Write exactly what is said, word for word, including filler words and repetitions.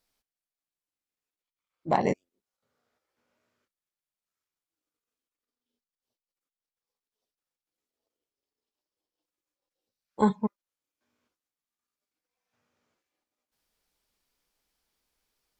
Vale. Ajá.